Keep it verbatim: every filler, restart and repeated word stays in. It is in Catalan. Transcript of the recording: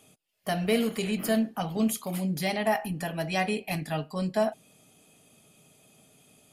També l'utilitzen alguns com un gènere intermediari entre el conte